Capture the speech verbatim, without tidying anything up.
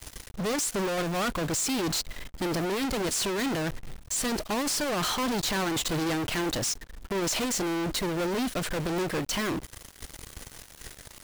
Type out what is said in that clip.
This the lord of Arkle besieged, and demanding its surrender, sent also a haughty challenge to the young countess, who was hastening to the relief of her beleaguered town.